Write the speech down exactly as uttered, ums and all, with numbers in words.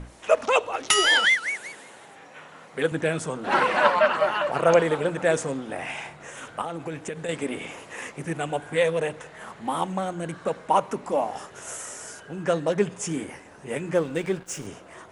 விழுந்துட்டேன்னு சொல்ல, வர்ற வழியில் விழுந்துட்டேன்னு சொல்ல. நானுக்குள் சென்னைகிரி, இது நம்ம ஃபேவரட். மாமா நடிப்பை பார்த்துக்கோ. உங்கள் மகிழ்ச்சி எங்கள் நிகழ்ச்சி.